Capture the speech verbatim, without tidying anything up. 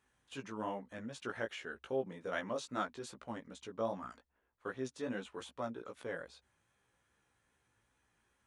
Mister Jerome and Mister Heckscher told me that I must not disappoint Mister Belmont, for his dinners were splendid affairs.